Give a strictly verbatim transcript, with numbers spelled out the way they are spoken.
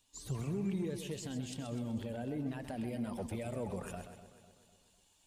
სრულიად შესანიშნავი მომღერალი ნატალია ნაყოფია, როგორ ხარ?